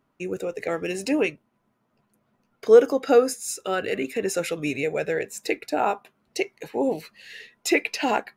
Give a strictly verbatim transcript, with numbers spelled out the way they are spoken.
with what the government is doing. Political posts on any kind of social media, whether it's TikTok, Tik, whoa, TikTok,